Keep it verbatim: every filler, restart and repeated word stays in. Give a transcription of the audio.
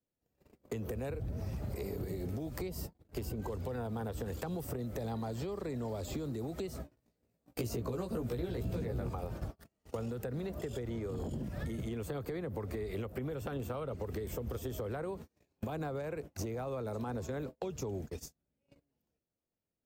en tener eh, eh, buques que se incorporan a la Armada Nacional. Estamos frente a la mayor renovación de buques que se conozca en un periodo de la historia de la Armada. Cuando termine este periodo, y, y en los años que vienen, porque en los primeros años ahora, porque son procesos largos, van a haber llegado a la Armada Nacional ocho buques.